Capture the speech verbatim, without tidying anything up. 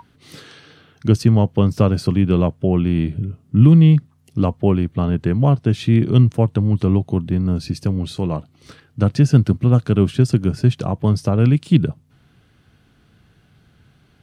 Găsim apă în stare solidă la polii Lunii, la polii planetei Marte și în foarte multe locuri din sistemul solar. Dar ce se întâmplă dacă reușești să găsești apă în stare lichidă?